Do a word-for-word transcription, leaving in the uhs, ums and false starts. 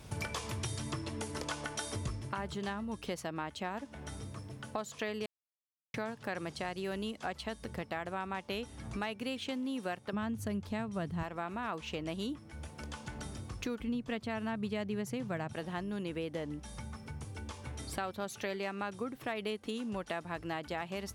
આજના મુખ્ય સમાચાર. ઓસ્ટ્રેલિયા કર્મચારીઓની અછત ઘટાડવા માટે માઇગ્રેશનની વર્તમાન સંખ્યા વધારવામાં આવશે નહીં. ચૂંટણી પ્રચારના બીજા દિવસે વડાપ્રધાનનું નિવેદન. સાઉથ ઓસ્ટ્રેલિયામાં ગુડ ફ્રાઇડેથી મોટાભાગના જાહેર